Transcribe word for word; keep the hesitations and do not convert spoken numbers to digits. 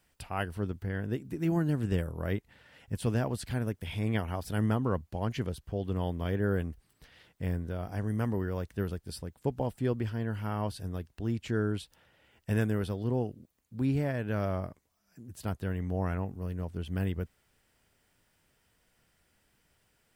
photographer, the parent, they they were never there, right? And so that was kind of like the hangout house. And I remember a bunch of us pulled an all-nighter, and and uh, I remember we were like, there was like this like football field behind her house and like bleachers. And then there was a little, we had, uh, it's not there anymore. I don't really know if there's many, but